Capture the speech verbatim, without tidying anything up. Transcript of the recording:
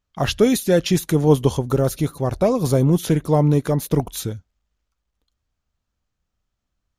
А что если очисткой воздуха в городских кварталах займутся рекламные конструкции?